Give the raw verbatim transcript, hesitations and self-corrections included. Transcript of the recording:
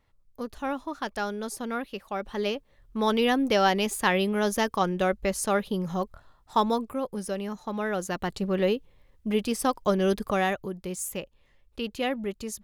ওঠৰ শ সাতাৱন্ন চনৰ শেষৰ ফালে মণিৰাম দেৱানে ছাৰিং ৰজা কন্দৰ্পেশ্বৰ সিংহক সমগ্ৰ উজনি অসমৰ ৰজা পাতিবলৈ ব্ৰিটিছক অনুৰোধ কৰাৰ উদ্দেশ্যে তেতিয়াৰ ব্ৰিটিছ